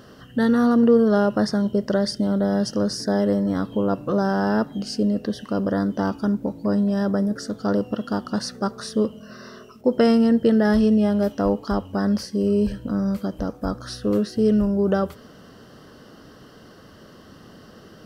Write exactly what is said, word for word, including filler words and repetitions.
Dan alhamdulillah pasang fitrasnya udah selesai. Dan ini aku lap-lap. Di sini tuh suka berantakan pokoknya, banyak sekali perkakas paksu. Aku pengen pindahin ya, nggak tahu kapan sih. Eh, kata paksu sih nunggu dapur